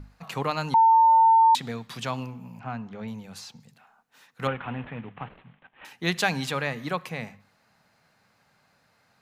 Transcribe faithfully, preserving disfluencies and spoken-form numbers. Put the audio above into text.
결혼한 이 매우 부정한 여인이었습니다. 그럴 가능성이 높았습니다. 일 장 이 절에 이렇게